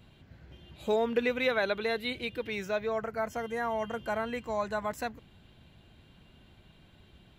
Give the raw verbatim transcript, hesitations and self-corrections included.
Home delivery available है जी। एक pizza भी ऑर्डर कर सकते हैं। ऑर्डर करने लिए कॉल या व्हाट्सएप